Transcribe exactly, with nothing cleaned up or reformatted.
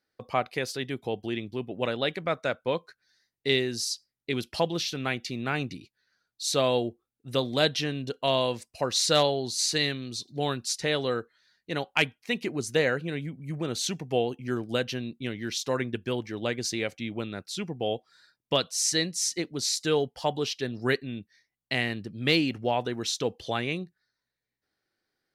a podcast I do called Bleeding Blue. But what I like about that book is it was published in nineteen ninety. So the legend of Parcells, Sims, Lawrence Taylor, you know, I think it was there. You know, you, you win a Super Bowl, your legend, you know, you're starting to build your legacy after you win that Super Bowl. But since it was still published and written and made while they were still playing,